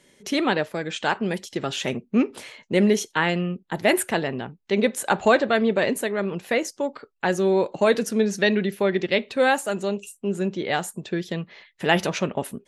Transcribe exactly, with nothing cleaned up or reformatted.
Thema der Folge starten, möchte ich dir was schenken, nämlich einen Adventskalender. Den gibt es ab heute bei mir bei Instagram und Facebook, also heute zumindest, wenn du die Folge direkt hörst. Ansonsten sind die ersten Türchen vielleicht auch schon offen.